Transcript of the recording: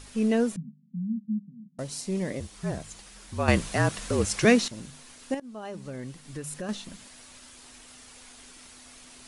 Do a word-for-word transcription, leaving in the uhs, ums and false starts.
He knows are sooner impressed by an apt illustration than by learned discussion.